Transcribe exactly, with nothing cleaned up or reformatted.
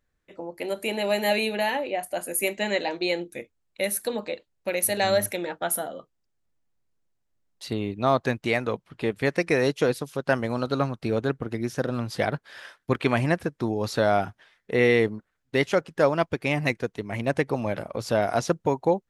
como que no tiene buena vibra y hasta se siente en el ambiente. Es como que por ese lado es Ujú. que me ha pasado. Sí, no, te entiendo, porque fíjate que de hecho eso fue también uno de los motivos del por qué quise renunciar, porque imagínate tú, o sea, eh, de hecho aquí te hago una pequeña anécdota, imagínate cómo era, o sea, hace poco